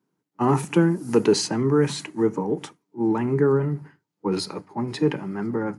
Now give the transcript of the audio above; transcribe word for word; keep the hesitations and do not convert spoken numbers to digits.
After the Decembrist revolt, Langeron was appointed a member of